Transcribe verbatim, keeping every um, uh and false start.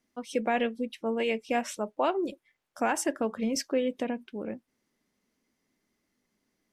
О, хіба ревуть воли, як ясла повні? Класика української літератури